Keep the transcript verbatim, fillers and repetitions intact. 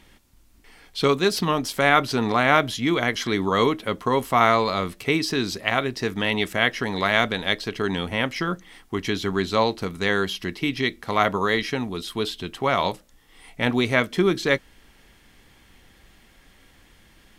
So this month's Fabs and Labs, you actually wrote a profile of Case's Additive Manufacturing Lab in Exeter, New Hampshire, which is a result of their strategic collaboration with Swiss to twelve. And we have two executives